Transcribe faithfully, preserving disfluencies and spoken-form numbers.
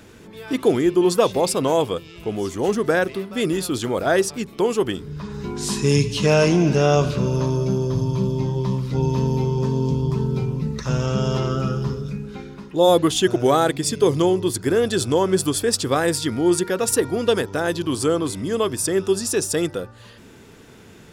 E com ídolos da bossa nova, como João Gilberto, Vinícius de Moraes e Tom Jobim. Sei que ainda vou voltar. Logo, Chico Buarque se tornou um dos grandes nomes dos festivais de música da segunda metade dos anos mil novecentos e sessenta,